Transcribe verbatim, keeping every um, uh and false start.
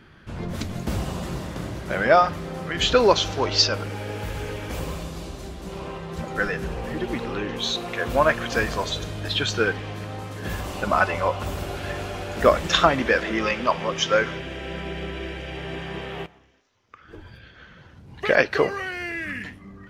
There we are. We've still lost forty-seven. Brilliant. Who did we lose? Okay, one Equites lost. It's just the them adding up. We've got a tiny bit of healing, not much though. Okay, cool.